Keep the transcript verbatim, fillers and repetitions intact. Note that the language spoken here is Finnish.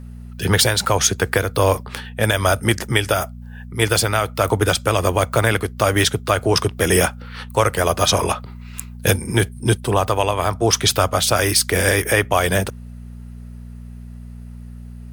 Esimerkiksi ensi kausi sitten kertoo enemmän, että mit, miltä, miltä se näyttää, kun pitäisi pelata vaikka neljäkymmentä tai viisikymmentä tai kuusikymmentä peliä korkealla tasolla. Et nyt, nyt tullaan tavallaan vähän puskista ja päässään iskee, ei, ei paineita.